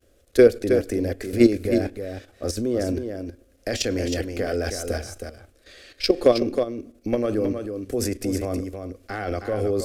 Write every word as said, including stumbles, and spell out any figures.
történetének vége, az milyen, milyen eseményekkel lesz tele. Sokan, Sokan ma nagyon, nagyon pozitívan állnak ahhoz,